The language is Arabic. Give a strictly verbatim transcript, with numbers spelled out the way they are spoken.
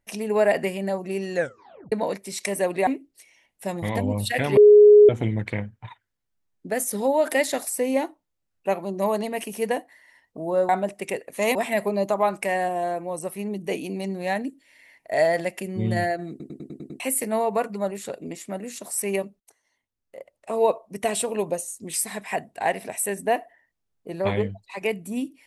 ليه الورق ده هنا وليه ال- ليه ما قلتش كذا وليه، اه فمهتم اه بشكل. كام في المكان. بس هو كشخصية، رغم ان هو نمكي كده وعملت كده فاهم، واحنا كنا طبعا كموظفين متضايقين منه يعني. آه لكن مم. آم، بحس ان هو برضو ملوش مش ملوش شخصية. هو بتاع شغله بس مش صاحب حد، عارف الاحساس ده، اللي هو بيعمل ايوه. الحاجات دي